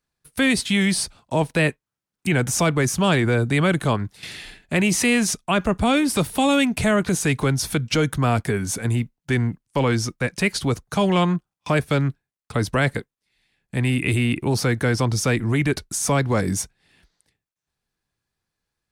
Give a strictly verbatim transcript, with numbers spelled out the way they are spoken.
first use of that, you know, the sideways smiley, the, the emoticon. And he says, I propose the following character sequence for joke markers. And he then follows that text with colon, hyphen, close bracket. And he, he also goes on to say, read it sideways.